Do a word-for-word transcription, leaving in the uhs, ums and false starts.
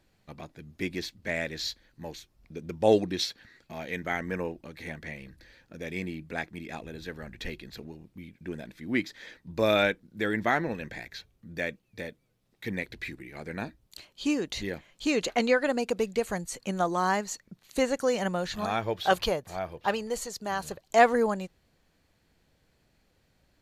about the biggest, baddest, most the, the boldest uh, environmental uh, campaign uh, that any black media outlet has ever undertaken. So we'll be doing that in a few weeks. But there are environmental impacts that that connect to puberty, are there not? Huge. Yeah. Huge. And you're going to make a big difference in the lives, physically and emotionally, I hope so. of kids. I hope so. I mean, this is massive. Yeah. Everyone needs